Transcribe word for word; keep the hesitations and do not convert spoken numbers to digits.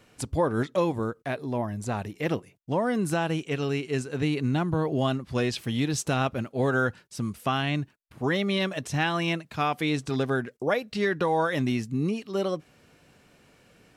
supporters over at Lorenzotti Italy. Lorenzotti Italy is the number one place for you to stop and order some fine, premium Italian coffees delivered right to your door in these neat little